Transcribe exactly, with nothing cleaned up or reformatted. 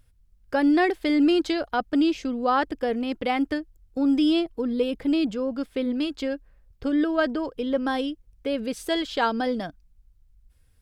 कन्नड़ फिल्में च अपनी शुरुआत करने परैंत्त, उं'दियें उल्लेखनेजोग फिल्में च थुल्लुवाधो इलमाई ते व्हिसल शामल न।